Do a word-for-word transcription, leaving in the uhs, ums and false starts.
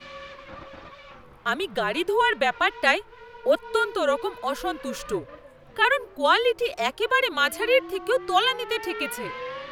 আমি গাড়ি ধোয়ার ব্যাপারটায় অত্যন্ত রকম অসন্তুষ্ট কারণ কোয়ালিটি একেবারে মাঝারির থেকেও তলানিতে ঠেকেছে।